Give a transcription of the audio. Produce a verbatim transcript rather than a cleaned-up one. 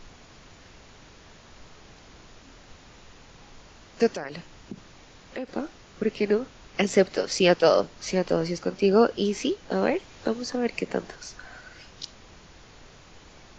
Total. Epa, ¿por qué no? Acepto, sí a todo, sí a todo, sí es contigo. Y sí, a ver, vamos a ver qué tantos.